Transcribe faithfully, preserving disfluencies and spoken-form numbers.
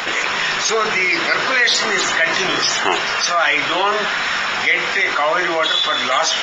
So the percolation is continuous. Hmm. So I don't get the Kaveri water for the last